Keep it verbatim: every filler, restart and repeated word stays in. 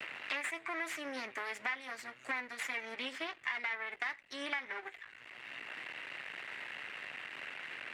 Ese conocimiento es valioso cuando se dirige a la verdad y la logra.